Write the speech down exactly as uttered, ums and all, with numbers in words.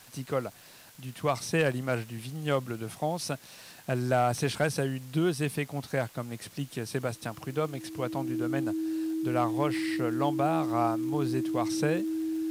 viticole du Thouarcet, à l'image du vignoble de France. La sécheresse a eu deux effets contraires, comme l'explique Sébastien Prudhomme, exploitant du domaine de la Roche-Lambard à Mozet-Thouarcet.